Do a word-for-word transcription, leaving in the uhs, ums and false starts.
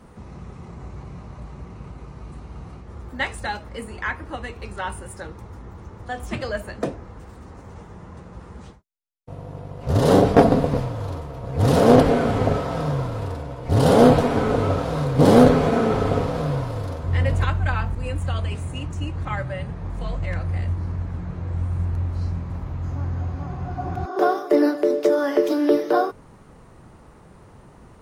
Next up is the Akrapovic exhaust system. Let's take a listen. And to top it off, we installed a C T Carbon full aero kit. Open up the door, can you open?